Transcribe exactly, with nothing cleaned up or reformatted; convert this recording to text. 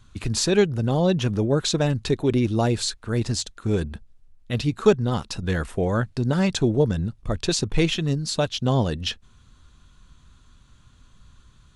He considered the knowledge of the works of antiquity life's greatest good, and he could not, therefore, deny to woman participation in such knowledge.